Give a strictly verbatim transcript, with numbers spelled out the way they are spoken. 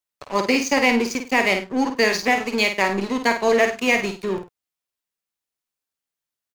Oteizaren bizitzaren urte ezberdinetan bildutako olerkiak ditu.